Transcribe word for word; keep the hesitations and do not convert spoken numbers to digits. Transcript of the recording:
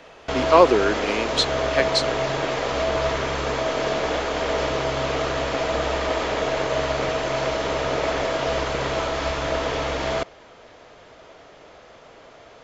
The other names Hexer.